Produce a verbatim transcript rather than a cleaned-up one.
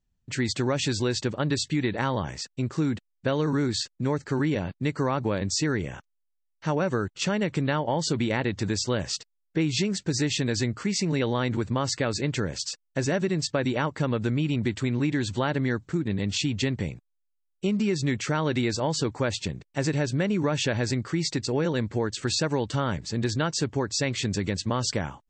Entries to Russia's list of undisputed allies include Belarus, North Korea, Nicaragua and Syria. However, China can now also be added to this list. Beijing's position is increasingly aligned with Moscow's interests, as evidenced by the outcome of the meeting between leaders Vladimir Putin and Xi Jinping. India's neutrality is also questioned, as it has many. Russia has increased its oil imports for several times and does not support sanctions against Moscow.